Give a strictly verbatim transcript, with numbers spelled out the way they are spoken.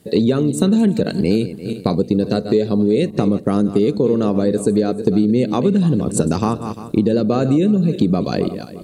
යං සඳහන් කරන්නේ පවතින තත්ත්වය හමුවේ තම ප්‍රාන්තයේ කොරෝනා වෛරස ව්‍යාප්ත වීමේ අවධානමක් සඳහා ඉඩ ලබා දිය නොහැකි බවයි.